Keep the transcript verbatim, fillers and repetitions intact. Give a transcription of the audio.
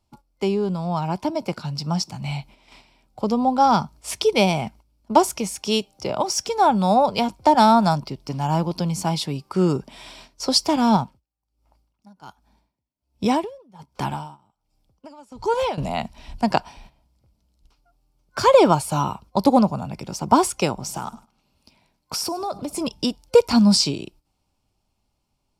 っていうのを改めて感じましたね。子供が好きでバスケ好きって「お好きなの？やったら?」なんて言って習い事に最初行く。そしたらなんかやるんだったらなんかそこだよね。なんか彼はさ男の子なんだけどさバスケをさその別に行って楽しい